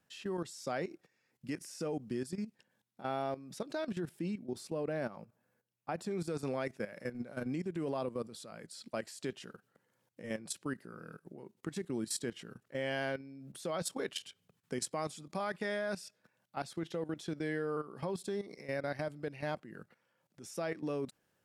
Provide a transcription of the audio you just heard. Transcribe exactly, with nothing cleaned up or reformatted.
your site gets so busy, um, sometimes your feed will slow down. iTunes doesn't like that, and uh, neither do a lot of other sites like Stitcher and Spreaker, well, particularly Stitcher. And so I switched. They sponsored the podcast. I switched over to their hosting, and I haven't been happier. The site loads